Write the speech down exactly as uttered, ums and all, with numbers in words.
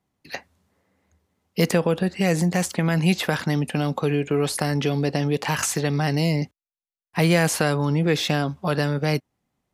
اعتقاداتی از این دست که من هیچ وقت نمیتونم کاری درست انجام بدم یا تقصیر منه، اگه عصبانی بشم آدم بعد